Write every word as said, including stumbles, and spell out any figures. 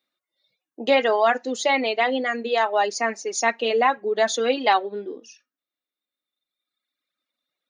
Gero ohartu zen eragin handiagoa izan zezakeela gurasoei lagunduz.